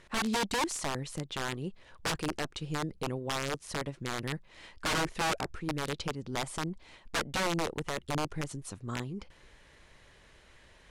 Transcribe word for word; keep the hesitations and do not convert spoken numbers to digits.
"How do you do, sir?" said Johnny, walking up to him in a wild sort of manner, going through a premeditated lesson, but doing it without any presence of mind.